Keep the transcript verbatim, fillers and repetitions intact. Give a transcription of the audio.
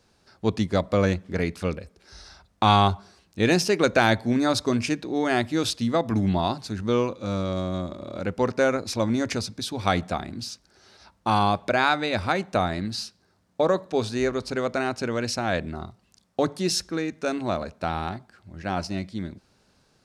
od té kapely Grateful Dead. A jeden z těch letáků měl skončit u nějakého Steva Blooma, což byl uh, reportér slavného časopisu High Times. A právě High Times o rok později, v roce devatenáct set devadesát jedna, otiskli tenhle leták, možná s nějakými